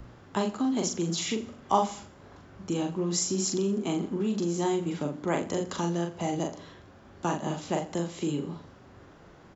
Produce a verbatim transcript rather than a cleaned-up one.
Icon has been stripped of their glossy skin and redesigned with a brighter colour palette but a flatter feel.